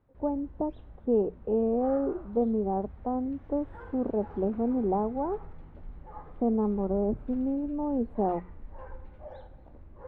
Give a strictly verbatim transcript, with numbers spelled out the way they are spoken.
Cuenta que él, de mirar tanto su reflejo en el agua, se enamoró de sí mismo y se ahogó.